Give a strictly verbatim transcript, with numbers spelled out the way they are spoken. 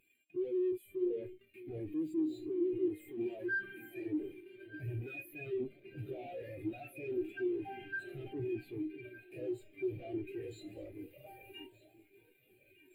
whether it's for my business or whether it's for my family. I have not found God, I have not found the truth as comprehensive as the Obamacare survivor.